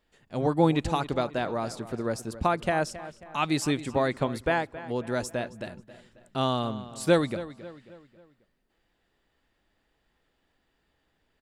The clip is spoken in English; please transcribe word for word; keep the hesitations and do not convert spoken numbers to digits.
And we're going to talk about that roster for the rest of this podcast. Obviously, if Jabari comes back, we'll address that then. Um, so there we go.